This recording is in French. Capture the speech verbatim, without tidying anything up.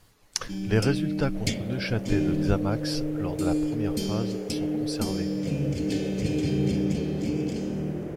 Les résultats contre Neuchâtel de Xamax lors de la première phase sont conservés.